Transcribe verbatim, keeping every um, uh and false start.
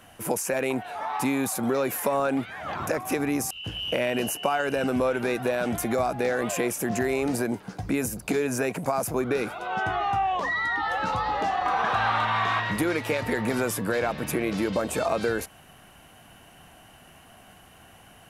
Full setting, do some really fun activities and inspire them and motivate them to go out there and chase their dreams and be as good as they can possibly be. Doing a camp here gives us a great opportunity to do a bunch of other